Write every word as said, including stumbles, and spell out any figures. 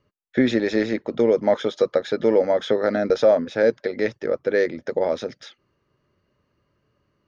Füüsilise isiku tulud maksustatakse tulumaksuga nende saamise hetkel kehtivate reeglite kohaselt.